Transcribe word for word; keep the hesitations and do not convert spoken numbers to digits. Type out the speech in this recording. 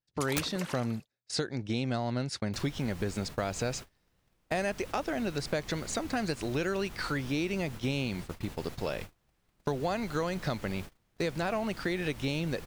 inspiration from certain game elements when tweaking a business process. And at the other end of the spectrum, sometimes it's literally creating a game for people to play. For one growing company, they have not only created a game that